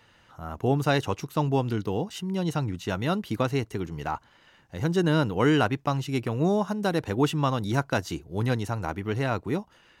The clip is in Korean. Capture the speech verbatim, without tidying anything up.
아, 보험사의 저축성 보험들도 십 년 이상 유지하면 비과세 혜택을 줍니다. 현재는 월 납입 방식의 경우 한 달에 백오십만 원 이하까지 오 년 이상 납입을 해야 하고요.